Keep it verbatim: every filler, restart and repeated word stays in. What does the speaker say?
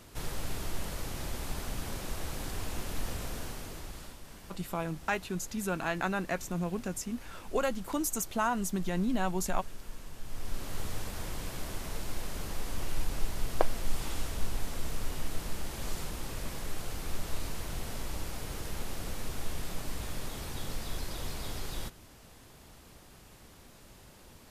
Spotify und iTunes, Deezer und allen anderen Apps nochmal runterziehen. Oder die Kunst des Planens mit Janina, wo es ja auch